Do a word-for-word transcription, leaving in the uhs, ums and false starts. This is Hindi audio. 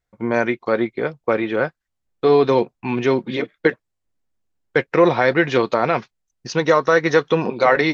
मेरी क्वेरी क्या क्वेरी जो है, तो देखो जो ये पे, पेट्रोल हाइब्रिड जो होता है ना, इसमें क्या होता है कि जब तुम गाड़ी